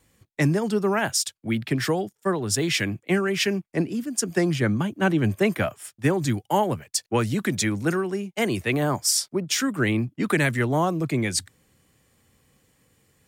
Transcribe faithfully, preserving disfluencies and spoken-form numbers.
And they'll do the rest. Weed control, fertilization, aeration, and even some things you might not even think of. They'll do all of it, while you can do literally anything else. With TruGreen, you can have your lawn looking as